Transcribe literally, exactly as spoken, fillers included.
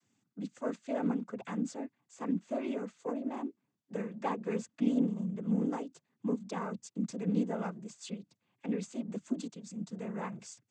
Before Pharamond could answer, some thirty or forty men, their daggers gleaming in the moonlight, moved out into the middle of the street and received the fugitives into their ranks.